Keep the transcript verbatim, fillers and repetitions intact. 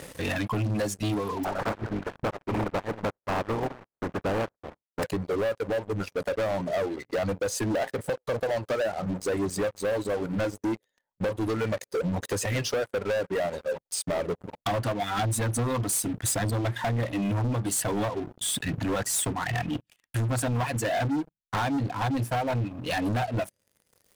يعني كل الناس دي بحب اتابعهم في بداياتهم، لكن دلوقتي برضه مش بتابعهم قوي يعني. بس اللي اخر فتره طبعا طالع عن زي زياد زازا والناس دي برضه دول مكتسحين شويه في الراب يعني لو تسمع لهم. اه طبعا عن زياد زازا، بس بس عايز اقول لك حاجه، ان هم بيسوقوا دلوقتي السمعه يعني. شوف مثلا واحد زي ابي عامل عامل فعلا يعني نقله